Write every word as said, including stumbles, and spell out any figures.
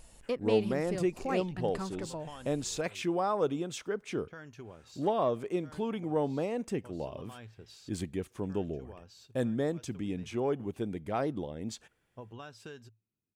romantic impulses, and sexuality in Scripture. Love, including romantic love, is a gift from the Lord and meant to be enjoyed within the guidelines